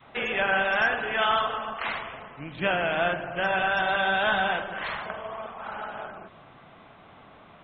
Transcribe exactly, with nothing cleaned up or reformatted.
اليوم جدد